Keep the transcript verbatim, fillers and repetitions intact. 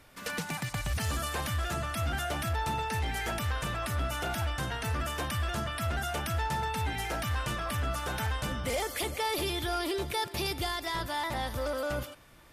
देख के हीरोइन के फिगरवा हो